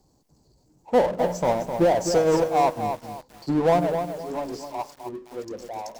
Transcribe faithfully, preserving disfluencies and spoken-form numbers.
Cool, excellent. Yeah, so um, do you want to do you want to just talk briefly about